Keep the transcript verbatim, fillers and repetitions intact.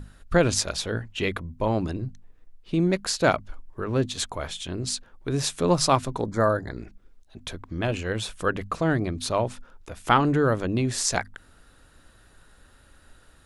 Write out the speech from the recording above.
predecessor, Jacob Bowman, he mixed up religious questions with his philosophical jargon and took measures for declaring himself the founder of a new sect.